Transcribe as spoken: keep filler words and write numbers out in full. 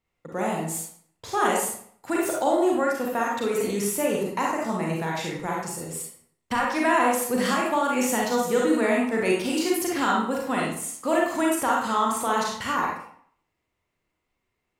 brands. Plus, Quince only works with factories that use safe, ethical manufacturing practices. Pack your bags with high-quality essentials you'll be wearing for vacations to come with Quince. Go to quince dot com slash pack